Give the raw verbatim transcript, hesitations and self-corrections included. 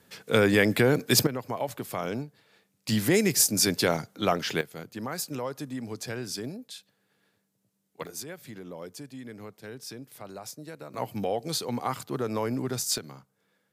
äh, Jenke, ist mir noch mal aufgefallen, die wenigsten sind ja Langschläfer. Die meisten Leute, die im Hotel sind, oder sehr viele Leute, die in den Hotels sind, verlassen ja dann auch morgens um acht oder neun Uhr das Zimmer.